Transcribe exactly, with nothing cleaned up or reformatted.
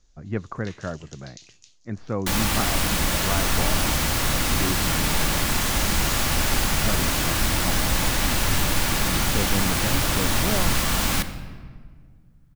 uh, you have a credit card with the bank, and so you might drive off. So then the bank says, well,